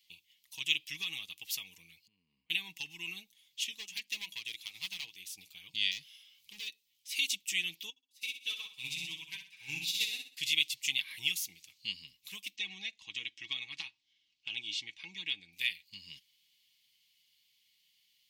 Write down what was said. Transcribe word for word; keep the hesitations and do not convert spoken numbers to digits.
거절이 불가능하다 법상으로는. 왜냐하면 법으로는 실거주할 때만 거절이 가능하다라고 돼 있으니까요. 예. 근데 새 집주인은 또 세입자가 갱신족을 할 당시에는 그 집의 집주인이 아니었습니다. 음흠. 그렇기 때문에 거절이 불가능하다라는 게 이심의 판결이었는데 음흠.